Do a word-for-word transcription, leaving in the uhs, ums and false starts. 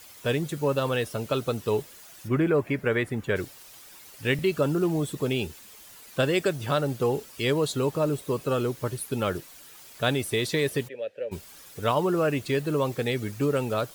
తరించిపోదామనే సంకల్పంతో గుడిలోకి ప్రవేశించారు. రెడ్డి కన్నులు మూసుకొని తదేక ధ్యానంతో ఏవో శ్లోకాలు స్తోత్రాలు పఠిస్తున్నాడు. కాని శేషయ్య శెట్టి మాత్రం రాములవారి చేతుల వంకనే విడ్డూరంగా